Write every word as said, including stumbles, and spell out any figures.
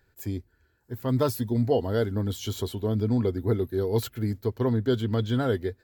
Sì, è fantastico un po', magari non è successo assolutamente nulla di quello che ho scritto, però mi piace immaginare che